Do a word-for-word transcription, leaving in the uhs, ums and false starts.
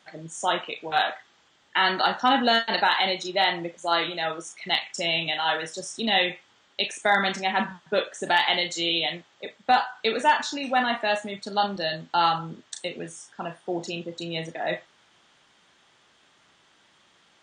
and psychic work. And I kind of learned about energy then because I, you know, was connecting and I was just, you know, experimenting. I had books about energy, and it, but it was actually when I first moved to London. Um, it was kind of fourteen, fifteen years ago.